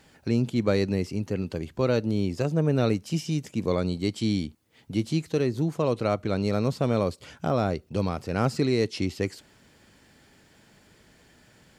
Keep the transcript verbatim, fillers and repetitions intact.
Linky iba jednej z internetových poradní zaznamenali tisícky volaní detí. Detí, ktoré zúfalo trápila nielen osamelosť, ale aj domáce násilie či sex.